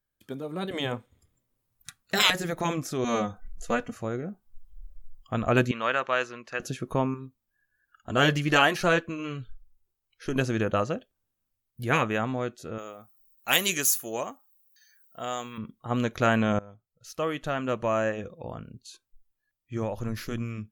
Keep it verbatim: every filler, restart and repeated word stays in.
Ich bin der Wladimir. Ja, herzlich willkommen zur zweiten Folge. An alle, die neu dabei sind, herzlich willkommen. An alle, die wieder einschalten, schön, dass ihr wieder da seid. Ja, wir haben heute äh, einiges vor. Ähm, haben eine kleine Storytime dabei und ja, auch einen schönen